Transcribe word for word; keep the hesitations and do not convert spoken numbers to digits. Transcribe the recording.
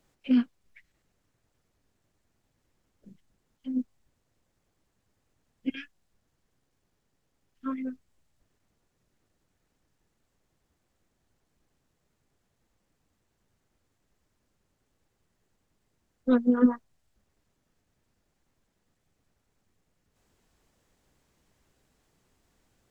いや、うん、え、そういう、うん、うん、